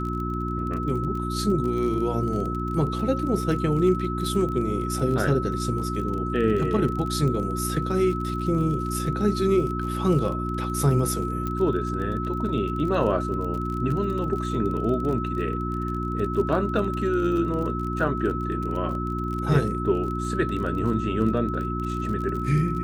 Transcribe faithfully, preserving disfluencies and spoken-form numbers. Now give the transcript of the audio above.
でもボクシングはあの、まあ、空手も最近オリンピック種目に採用はい。されたりしてますけど、やっぱりえボクシングはもう世界的に、世界中にファンがたくさんいますよね。ーそうですね。特に今はその日本のボクシングの黄金期で、えっと、バンタム級のチャンピオンっていうのは、はえっい。と、すべて今日本人よん団体占めてるんですよ。へえ。